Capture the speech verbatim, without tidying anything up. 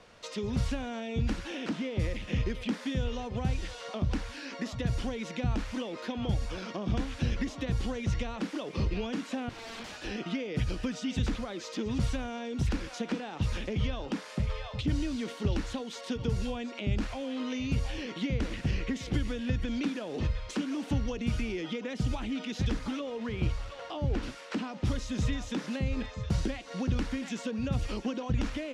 Two times, yeah, if you feel alright, uh, this that praise God flow, come on, uh-huh, this that praise God flow, one time, yeah, for Jesus Christ, two times, check it out, hey yo, communion flow, toast to the one and only, yeah, his spirit living me though, salute for what he did, yeah, that's why he gets the glory, oh, how precious is his name, back with a vengeance enough with all these games.